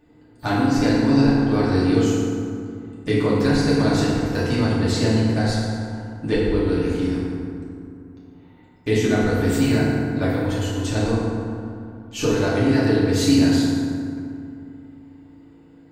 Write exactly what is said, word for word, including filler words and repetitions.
Anuncia el modo de actuar de Dios en contraste con las expectativas mesiánicas del pueblo elegido. Es una profecía la que hemos escuchado sobre la venida del Mesías,